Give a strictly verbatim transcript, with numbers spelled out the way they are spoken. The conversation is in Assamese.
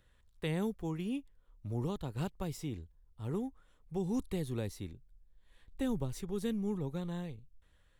তেওঁ পৰি মূৰত আঘাত পাইছিল আৰু বহুত তেজ ওলাইছিল। তেওঁ বাচিব যেন মোৰ লগা নাই।